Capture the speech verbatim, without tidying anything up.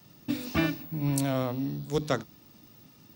Вот так.